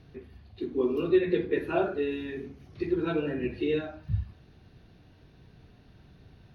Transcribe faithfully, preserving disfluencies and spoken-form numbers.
que cuando uno tiene que empezar, eh, tiene que empezar con una energía